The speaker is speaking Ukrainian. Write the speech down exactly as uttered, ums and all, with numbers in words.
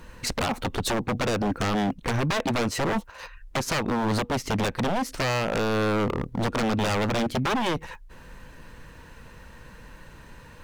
справ, тобто цього попередника КГБ, Іван Сіров, писав у записці для керівництва, зокрема для Лаврентія Берії,